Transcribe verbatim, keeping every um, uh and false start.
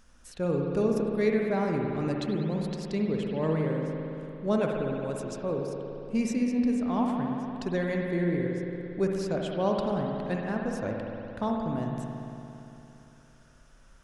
Stowed those of greater value on the two most distinguished warriors, one of whom was his host. He seasoned his offerings to their inferiors with such well-timed and apposite compliments